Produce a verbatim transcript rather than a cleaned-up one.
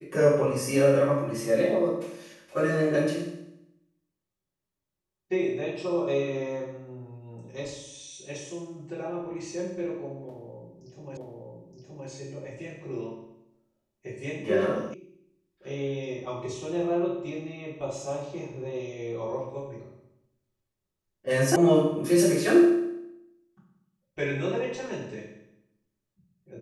típica policía, drama policial, ¿eh? ¿O cuál es el enganche? Sí, de hecho, eh, mm, es, es un drama policial, pero como, como, ¿cómo decirlo? Es bien crudo. Es bien crudo Ya. y, eh, aunque suene raro, tiene pasajes de horror cósmico. ¿Es como ciencia ficción? Pero no derechamente.